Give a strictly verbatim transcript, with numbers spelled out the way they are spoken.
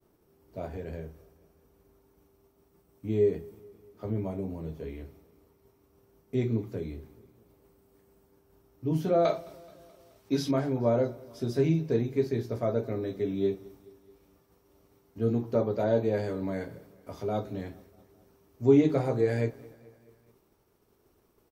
ताहिर है, ये हमें मालूम होना चाहिए। एक नुक्ता ये। दूसरा, इस माह मुबारक से सही तरीके से इस्तिफादा करने के लिए जो नुक्ता बताया गया है उलमा अखलाक ने, वो ये कहा गया है